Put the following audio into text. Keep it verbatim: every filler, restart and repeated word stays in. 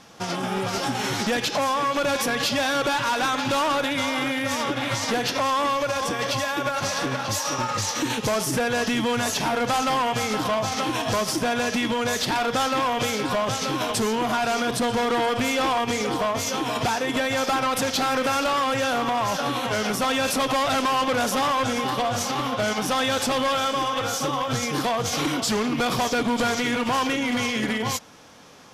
یک عمر تکیه به علم داری، یک عمر تکیه به باز دل دیوونه کربلا میخوام، باز دل دیوونه کربلا میخوام، تو حرم تو برو بیا میخوام، برگه بنات کربلای ما، امضای تو با امام رضا میخوام، امضای تو با امام رضا میخوام، جون بخوا بگو به میر ما میمیریم.